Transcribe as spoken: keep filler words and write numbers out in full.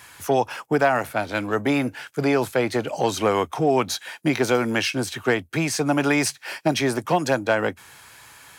For with Arafat and Rabin for the ill-fated Oslo Accords. Mika's own mission is to create peace in the Middle East, and she is the content director